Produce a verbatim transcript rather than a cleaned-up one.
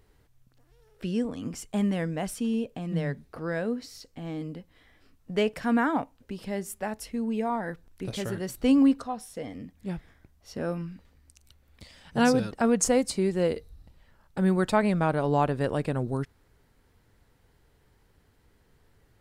feelings, and they're messy and they're mm. gross, and they come out because that's who we are, because right. of this thing we call sin. Yeah. So, and that's I would it. I would say too that, I mean, we're talking about a lot of it like in a worship.